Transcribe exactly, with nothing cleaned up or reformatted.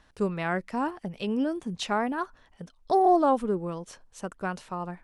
to America and England and China and all over the world, said Grandfather.